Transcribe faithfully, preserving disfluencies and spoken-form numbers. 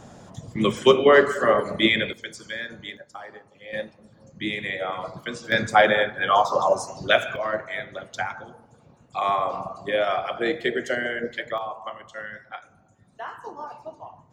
from the footwork, from being a defensive end, being a tight end, and being a um, defensive end, tight end, and then also I was left guard and left tackle. Um, yeah, I played kick return, kickoff, punt return. I, That's a lot of football.